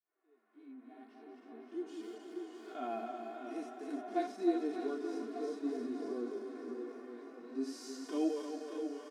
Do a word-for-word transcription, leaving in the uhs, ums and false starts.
Uh, his, the complexity of his work, the simplicity of his work, the scope